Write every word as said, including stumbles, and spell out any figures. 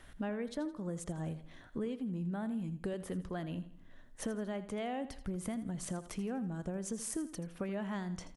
My rich uncle has died, leaving me money and goods in plenty, so that I dare to present myself to your mother as a suitor for your hand.